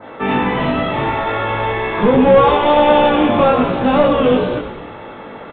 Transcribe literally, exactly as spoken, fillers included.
Como han pasado los